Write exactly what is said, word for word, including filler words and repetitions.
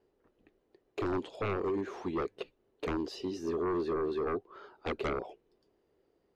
quarante-trois rue Fouillac, quarante-six, zéro zéro zéro à Cahors